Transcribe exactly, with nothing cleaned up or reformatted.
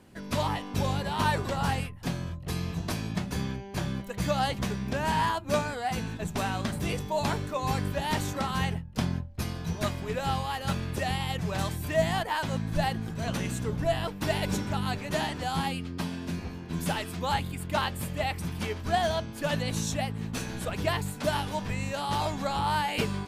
What would I write that could commemorate, as well as these four chords that shrine? Look, we know what I'm dead, we'll soon have a bed, or at least a roof in Chicago tonight. Besides, Mikey's got sticks to keep rhythm to this shit, so I guess that will be alright.